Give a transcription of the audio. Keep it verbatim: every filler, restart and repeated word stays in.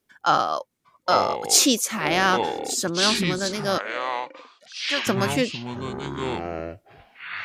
呃呃器材啊，什么什么的那个，就怎么去。